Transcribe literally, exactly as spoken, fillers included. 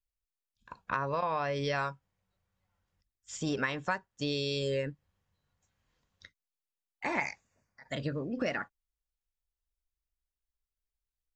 Ha voglia. Sì, ma infatti... Eh, perché comunque era